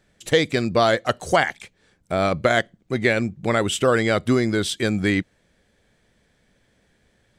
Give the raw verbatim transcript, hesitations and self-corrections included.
taken by a quack uh, back, again, when I was starting out doing this in the